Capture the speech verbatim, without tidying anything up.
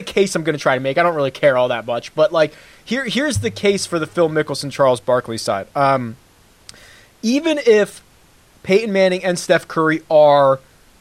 case I'm going to try to make. I don't really care all that much, but like here, here's the case for the Phil Mickelson, Charles Barkley side. Um, even if Peyton Manning and Steph Curry are